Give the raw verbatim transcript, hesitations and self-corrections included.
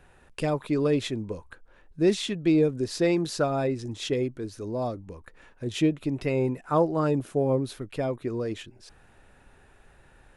Calculation book. This should be of the same size and shape as the logbook and should contain outline forms for calculations.